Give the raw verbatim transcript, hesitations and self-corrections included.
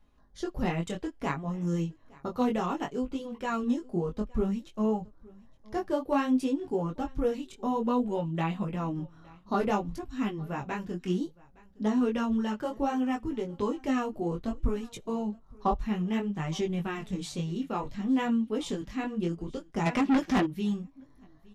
sức khỏe cho tất cả mọi người và coi đó là ưu tiên cao nhất của W H O. Các cơ quan chính của W H O bao gồm Đại hội đồng, Hội đồng chấp hành và Ban thư ký. Đại hội đồng là cơ quan ra quyết định tối cao của W H O, họp hàng năm tại Geneva, Thụy Sĩ vào tháng năm với sự tham dự của tất cả các nước thành viên.